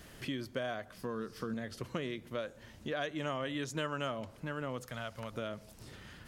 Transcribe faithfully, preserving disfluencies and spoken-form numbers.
pews back for, for next week. But, yeah, you know, you just never know. Never know what's going to happen with that.